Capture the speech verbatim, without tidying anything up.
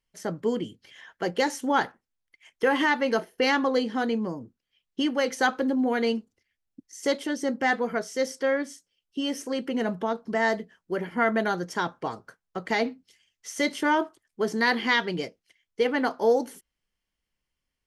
some booty. But guess what? They're having a family honeymoon. He wakes up in the morning. Citra's in bed with her sisters. He is sleeping in a bunk bed with Herman on the top bunk. Okay? Citra was not having it. They're in an old